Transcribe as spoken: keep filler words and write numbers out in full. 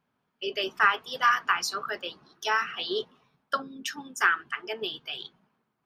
你哋快啲啦!大嫂佢哋而家喺東涌站等緊你哋